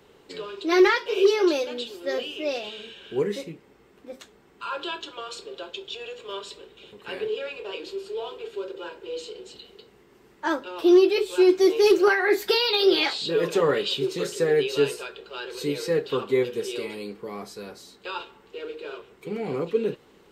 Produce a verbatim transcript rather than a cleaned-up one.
No, not the humans, the thing. What is she? The, I'm Doctor Mossman, Doctor Judith Mossman. Okay. I've been hearing about you since long before the Black Mesa incident. Oh, oh can you just shoot the things while we're scanning it? No, it's alright. She just said it's just... She said forgive the scanning process. Ah, there we go. Come on, open the...